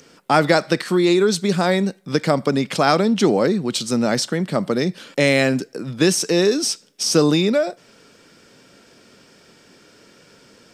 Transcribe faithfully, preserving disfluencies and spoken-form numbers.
I've got the creators behind the company Cloud and Joy, which is an ice cream company. And this is Selena